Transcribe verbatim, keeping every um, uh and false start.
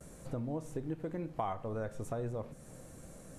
The most significant part of the exercise of